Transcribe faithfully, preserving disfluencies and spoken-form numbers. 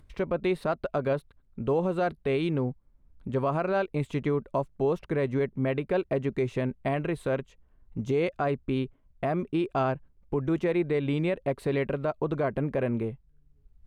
ਰਾਸ਼ਟਰਪਤੀ ਸੱਤ ਅਗਸਤ ਦੋ ਹਜ਼ਾਰ ਤੇਈ ਨੂੰ Jawahar Lal institute of post graduate medical education and research ਜੇ ਆਈ P M E R, Puducherry ਦੇ ਲੀਨੀਅਰ ਐਕਸੇਲੇਟਰ ਦਾ ਉਦਘਾਟਨ ਕਰਨਗੇ।